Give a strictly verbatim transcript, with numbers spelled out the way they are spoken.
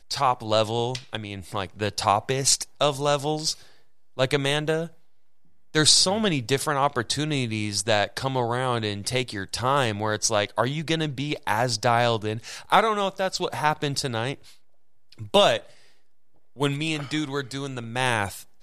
top level, I mean, like the toppest of levels, like Amanda, there's so many different opportunities that come around and take your time where it's like, are you going to be as dialed in? I don't know if that's what happened tonight, but when me and Dude were doing the math,